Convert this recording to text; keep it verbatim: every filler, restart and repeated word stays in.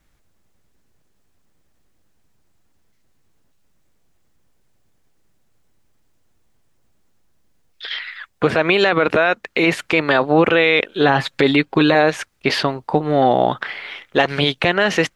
Pues a mí la verdad es que me aburre las películas que son como las mexicanas, es-